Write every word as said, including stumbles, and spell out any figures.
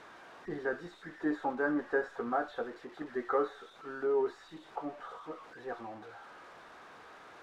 Il a disputé son dernier test match avec l'équipe d'Écosse le aussi contre l'Irlande.